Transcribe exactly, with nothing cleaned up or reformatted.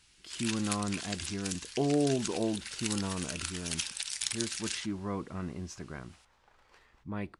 QAnon adherent, old, old QAnon adherent. Here's what she wrote on Instagram. Mike,